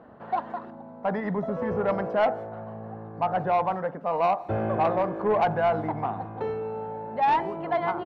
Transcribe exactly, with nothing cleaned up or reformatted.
Tadi Ibu Susi sudah mencet, maka jawaban udah kita lock. Balonku ada lima. Dan kita nyanyi.